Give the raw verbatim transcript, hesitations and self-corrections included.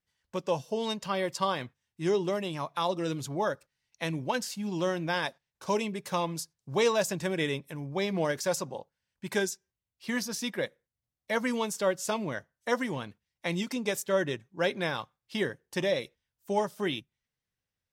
But the whole entire time, you're learning how algorithms work. And once you learn that, coding becomes way less intimidating and way more accessible. Because here's the secret. Everyone starts somewhere. Everyone. And you can get started right now, here, today, for free.